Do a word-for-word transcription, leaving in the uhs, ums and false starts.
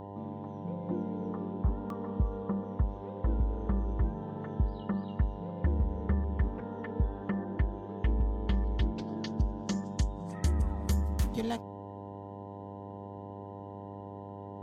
You like